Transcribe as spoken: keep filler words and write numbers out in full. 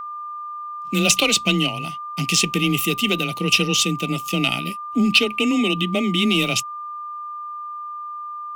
Nella storia spagnola, anche se per iniziativa della Croce Rossa Internazionale, un certo numero di bambini era